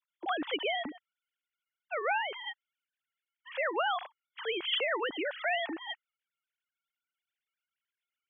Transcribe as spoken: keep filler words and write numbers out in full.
Once again, arise. Farewell. Please share with your friends.